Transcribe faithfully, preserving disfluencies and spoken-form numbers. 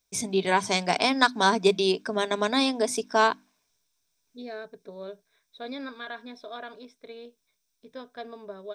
sendiri rasanya nggak enak, malah jadi kemana-mana ya nggak sih Kak? Iya betul. Soalnya marahnya seorang istri itu akan membawa